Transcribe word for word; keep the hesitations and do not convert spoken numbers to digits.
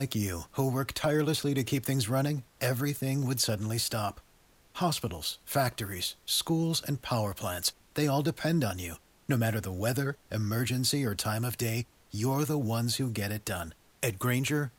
like you, who work tirelessly to keep things running, everything would suddenly stop. Hospitals, factories, schools, and power plants, they all depend on you. No matter the weather, emergency, or time of day, you're the ones who get it done. At Grainger,